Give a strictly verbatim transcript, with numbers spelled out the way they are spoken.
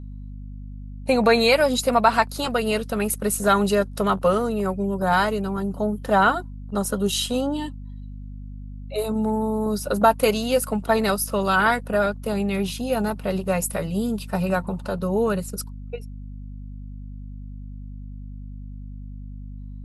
Tem o banheiro, a gente tem uma barraquinha banheiro também, se precisar um dia tomar banho em algum lugar e não a encontrar. Nossa duchinha. Temos as baterias com painel solar para ter a energia, né? Para ligar Starlink, carregar computador, essas coisas.